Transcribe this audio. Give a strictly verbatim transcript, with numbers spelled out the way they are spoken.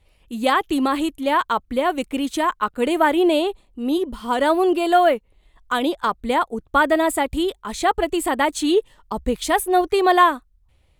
या तिमाहीतल्या आपल्या विक्रीच्या आकडेवारीने मी भारावून गेलोय आणि आपल्या उत्पादनासाठी अशा प्रतिसादाची अपेक्षाच नव्हती मला.